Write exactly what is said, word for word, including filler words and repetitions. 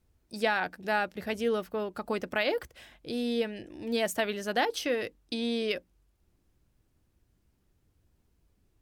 я, когда приходила в какой-то проект, и мне ставили задачу, и